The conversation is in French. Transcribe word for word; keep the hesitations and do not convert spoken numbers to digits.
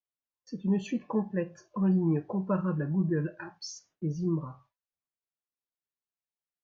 C'est une suite complète en ligne comparable à Google Apps et Zimbra.